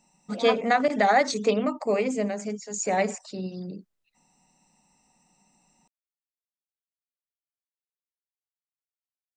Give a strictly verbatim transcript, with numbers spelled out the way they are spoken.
Porque, na verdade, tem uma coisa nas redes sociais que